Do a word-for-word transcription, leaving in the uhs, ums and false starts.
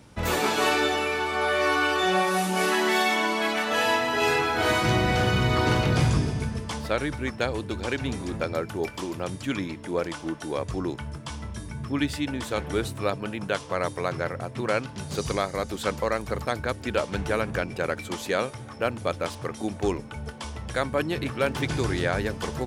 Sari berita untuk hari Minggu tanggal dua puluh enam Juli dua ribu dua puluh. Polisi New South Wales telah menindak para pelanggar aturan setelah ratusan orang tertangkap tidak menjalankan jarak sosial dan batas berkumpul. Kampanye iklan Victoria yang berfokus